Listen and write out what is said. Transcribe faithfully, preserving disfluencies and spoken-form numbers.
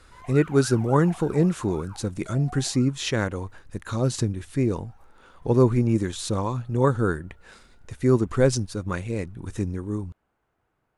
and it was the mournful influence of the unperceived shadow that caused him to feel, although he neither saw nor heard, to feel the presence of my head within the room.